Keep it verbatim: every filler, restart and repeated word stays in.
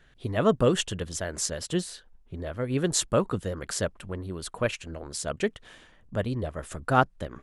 He never boasted of his ancestors. He never even spoke of them except when he was questioned on the subject, but he never forgot them.